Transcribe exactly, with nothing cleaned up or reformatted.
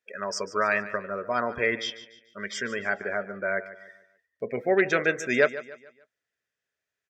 and also Brian from Another Vinyl page. I'm extremely happy to have them back. But before we jump into the ep-